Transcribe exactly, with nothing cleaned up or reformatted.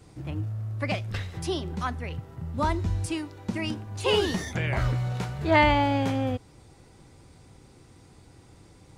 Thing. Forget it. Team on three. One, two, three, team! There. Yay!